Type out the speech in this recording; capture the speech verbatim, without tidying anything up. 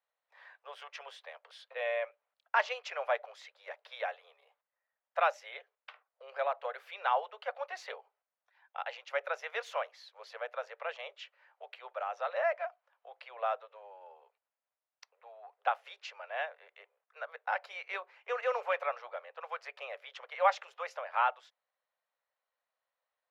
nos últimos tempos. É, a gente não vai conseguir aqui, Aline, trazer um relatório final do que aconteceu. A gente vai trazer versões. Você vai trazer pra gente o que o Braz alega, o que o lado do, do da vítima, né? Aqui, eu, eu, eu não vou entrar no julgamento, eu não vou dizer quem é vítima, eu acho que os dois estão errados.